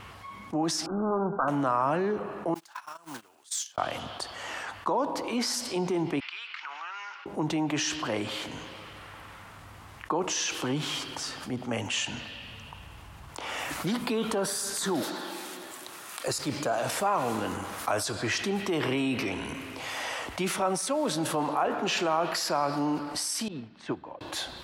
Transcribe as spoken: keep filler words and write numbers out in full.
wo es ihnen banal und harmlos scheint. Gott ist in den Begegnungen und den Gesprächen. Gott spricht mit Menschen. Wie geht das zu? Es gibt da Erfahrungen, also bestimmte Regeln. Die Franzosen vom alten Schlag sagen Sie zu Gott.